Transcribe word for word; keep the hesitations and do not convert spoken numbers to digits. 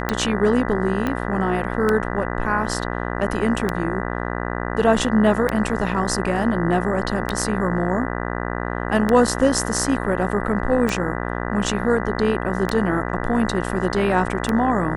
Did she really believe, when I had heard what passed at the interview, that I should never enter the house again and never attempt to see her more? And was this the secret of her composure when she heard the date of the dinner appointed for the day after tomorrow?